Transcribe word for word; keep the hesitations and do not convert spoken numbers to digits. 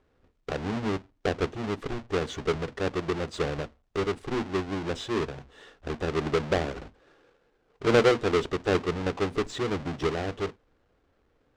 Panini e patatine fritte al supermercato della zona per offrirle la sera ai tavoli del bar. Una volta lo aspettai con una confezione di gelato